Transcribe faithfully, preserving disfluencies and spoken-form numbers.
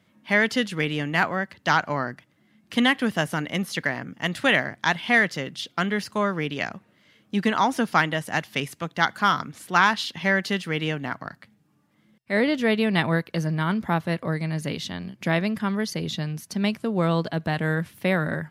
heritage radio network dot org. Connect with us on Instagram and Twitter at heritage underscore radio. You can also find us at facebook.com slash Heritage Radio Network. Heritage Radio Network is a nonprofit organization driving conversations to make the world a better, fairer,